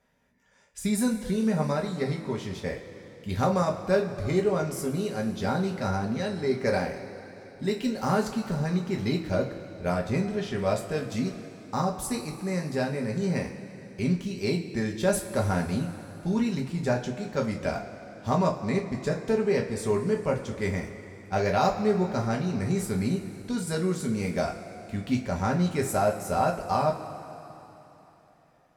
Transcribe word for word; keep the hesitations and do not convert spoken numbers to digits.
Season three में हमारी यही कोशिश है कि हम आप तक ढेरों अनसुनी अनजानी कहानियां लेकर आए। लेकिन आज की कहानी के लेखक राजेंद्र श्रीवास्तव जी आपसे इतने अनजाने नहीं हैं। इनकी एक दिलचस्प कहानी, पूरी लिखी जा चुकी कविता हम अपने पिचहत्तरवें एपिसोड में पढ़ चुके हैं। अगर आपने वो कहानी नहीं सुनी तो जरूर सुनिएगा, क्योंकि कहानी के साथ साथ आप